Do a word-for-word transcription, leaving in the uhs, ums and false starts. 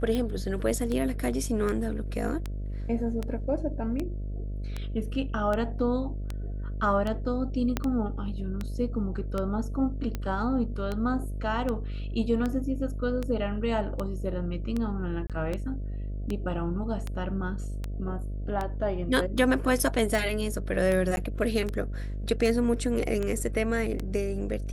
Por ejemplo, usted no puede salir a la calle si no anda bloqueador. Esa es otra cosa también. Es que ahora todo, ahora todo tiene como, ay, yo no sé, como que todo es más complicado y todo es más caro. Y yo no sé si esas cosas serán real o si se las meten a uno en la cabeza y para uno gastar más, más plata. Y entonces... No, yo me he puesto a pensar en eso, pero de verdad que, por ejemplo, yo pienso mucho en, en este tema de, de invertir